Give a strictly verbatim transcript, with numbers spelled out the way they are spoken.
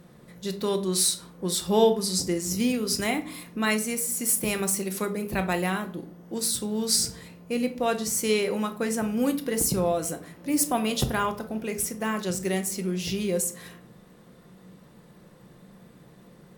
de todos os roubos, os desvios, né? Mas esse sistema, se ele for bem trabalhado, o SUS, ele pode ser uma coisa muito preciosa, principalmente para a alta complexidade, as grandes cirurgias,